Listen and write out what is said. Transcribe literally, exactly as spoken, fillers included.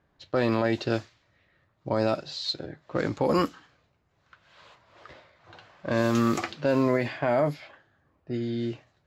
explain later why that's uh, quite important. Um, then we have the